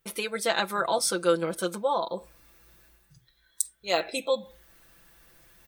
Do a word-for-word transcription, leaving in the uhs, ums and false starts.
if they were to ever also go north of the wall. Yeah, people